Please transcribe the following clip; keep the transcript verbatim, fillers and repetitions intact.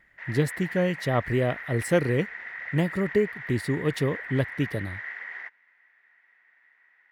ᱡᱟᱹᱥᱛᱤᱠᱟᱭ ᱪᱟᱯ ᱨᱮᱭᱟᱜ ᱟᱞᱥᱟᱨ ᱨᱮ ᱱᱮᱠᱨᱳᱴᱤᱠ ᱴᱤᱥᱩ ᱚᱪᱚᱜ ᱞᱟᱹᱠᱛᱤ ᱠᱟᱱᱟ ᱾